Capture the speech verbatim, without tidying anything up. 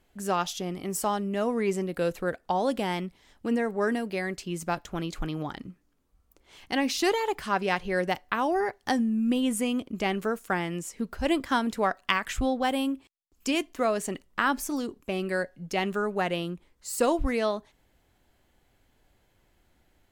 exhaustion and saw no reason to go through it all again when there were no guarantees about twenty twenty-one. And I should add a caveat here that our amazing Denver friends who couldn't come to our actual wedding did throw us an absolute banger Denver wedding, so real.